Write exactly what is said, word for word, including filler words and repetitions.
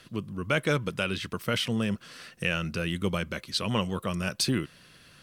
with Rebecca, but that is your professional name, and uh, you go by Becky. So I'm going to work on that too.